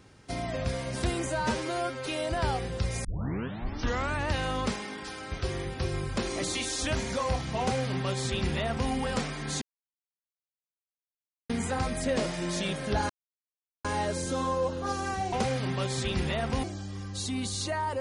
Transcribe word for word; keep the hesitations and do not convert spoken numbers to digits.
Things are looking up, drown. And she should go home, but she never will. She until she flies so high, home, but she never. She shattered.